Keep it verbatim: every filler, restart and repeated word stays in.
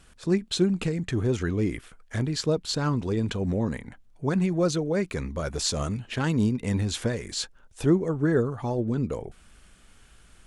Sleep soon came to his relief, and he slept soundly until morning, when he was awakened by the sun shining in his face through a rear hall window.